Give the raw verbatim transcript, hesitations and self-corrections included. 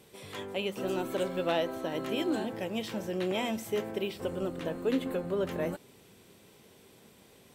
А если у нас разбивается один, мы, конечно, заменяем все три, чтобы на подоконничках было красиво.